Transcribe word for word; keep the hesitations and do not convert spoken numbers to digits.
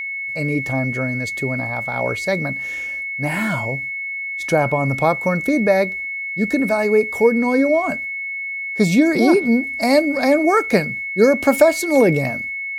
anytime during this two and a half hour segment. Now, strap on the popcorn feed bag. You can evaluate Corden all you want because you're yeah. eating and, and working. You're a professional again.